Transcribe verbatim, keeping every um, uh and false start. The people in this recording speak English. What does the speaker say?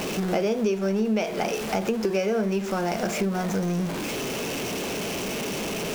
mm. but then they've only met like I think together only for like a few months only.